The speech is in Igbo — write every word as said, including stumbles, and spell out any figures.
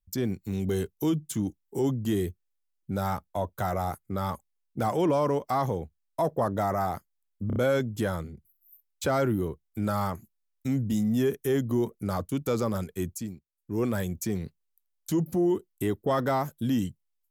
eighteen mgbe otu oge na ọkara na na ụlọọrụ ahụ ọ kwagara Belgian Chariot na mbinye ego na two thousand eighteen ruo nineteen tupu ịkwaga Lille.